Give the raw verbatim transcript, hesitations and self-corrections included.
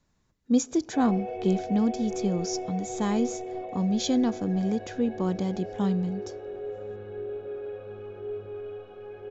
Mister Trump gave no details on the size or mission of a military border deployment.